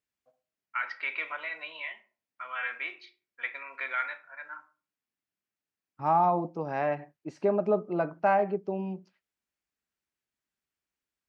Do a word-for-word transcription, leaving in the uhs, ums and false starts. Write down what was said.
आज केके भले नहीं है हमारे बीच, लेकिन उनके गाने तो है ना। हाँ वो तो है। इसके मतलब लगता है कि तुम